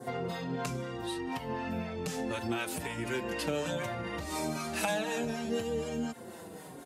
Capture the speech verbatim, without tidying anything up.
fools, but my favorite color has